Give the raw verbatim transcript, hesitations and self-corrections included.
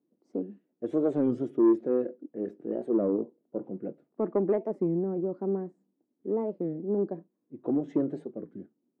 Sí. ¿Esos dos años estuviste este, a su lado por completo? Por completo, sí. No, yo jamás la dejé, nunca. ¿Y cómo sientes su partida?